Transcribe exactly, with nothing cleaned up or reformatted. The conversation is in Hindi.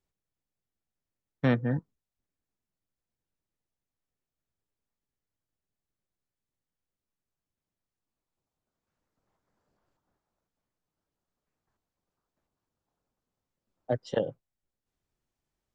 हम्म हम्म। अच्छा।